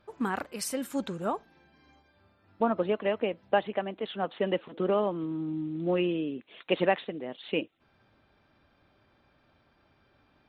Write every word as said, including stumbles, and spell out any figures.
Mar, ¿es el futuro? Bueno, pues yo creo que básicamente es una opción de futuro muy que se va a extender, sí.